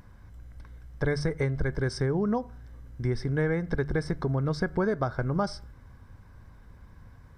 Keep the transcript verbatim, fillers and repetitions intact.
trece entre trece, uno. diecinueve entre trece, como no se puede, baja nomás.